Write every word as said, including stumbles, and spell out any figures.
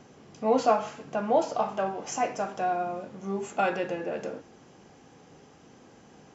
most of the most of the sides of the roof uh the the the the